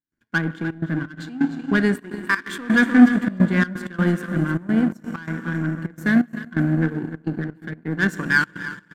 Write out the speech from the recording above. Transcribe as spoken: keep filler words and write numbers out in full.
by Jane Bonacci. What is the actual difference between jams, jellies, or marmalades by Raymond Gibson? I'm really eager to figure this one out.